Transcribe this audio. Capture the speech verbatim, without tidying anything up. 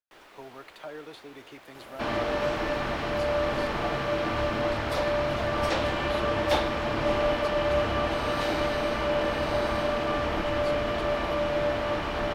who work tirelessly to keep things running.